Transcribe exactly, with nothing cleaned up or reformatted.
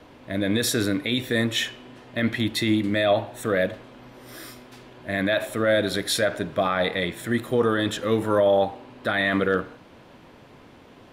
And then this is an eighth inch M P T male thread, and that thread is accepted by a three quarter inch overall diameter